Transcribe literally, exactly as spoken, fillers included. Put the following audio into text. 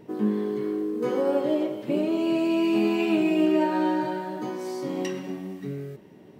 Would it be a sin